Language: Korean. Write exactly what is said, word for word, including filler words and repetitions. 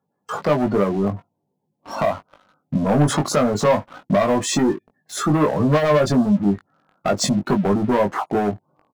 쳐다보더라고요. 하, 너무 속상해서 말없이 술을 얼마나 마셨는지 아침부터 머리도 아프고